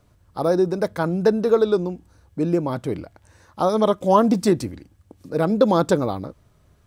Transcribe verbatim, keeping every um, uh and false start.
അതായത് ഇതിൻ്റെ കണ്ടൻറ്റുകളിലൊന്നും വലിയ മാറ്റമില്ല. അതായത് നമ്മുടെ ക്വാണ്ടിറ്റേറ്റീവ്ലി രണ്ട് മാറ്റങ്ങളാണ്